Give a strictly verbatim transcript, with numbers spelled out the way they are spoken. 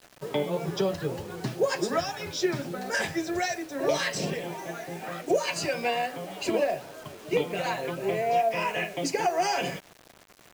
Oh, John Joe. Watch him. Running shoes, man. He's ready to run. Watch him. Watch him, man. Show me that. You got it. Yeah, got it. He's got to run.